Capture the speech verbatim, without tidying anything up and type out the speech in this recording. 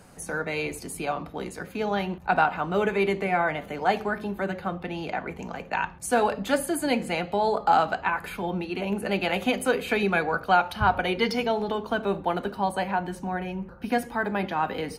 surveys to see how employees are feeling, about how motivated they are and if they like working for the company, everything like that. So just as an example of actual meetings, and again, I can't show you my work laptop, but I did take a little clip of one of the calls I had this morning because part of my job is